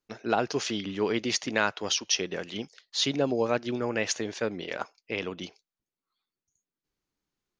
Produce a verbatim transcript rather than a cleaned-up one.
L'altro figlio e destinato a succedergli, si innamora di una onesta infermiera, Elodie.